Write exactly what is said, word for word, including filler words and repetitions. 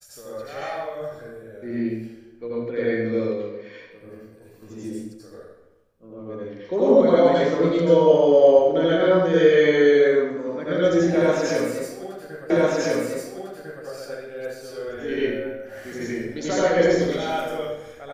Ciao. Sì, comprendo. Sì. Comunque, mi hai fornito una grande, una grande ispirazione. Ispirazione. Sì, sì, sì. Mi sa che adesso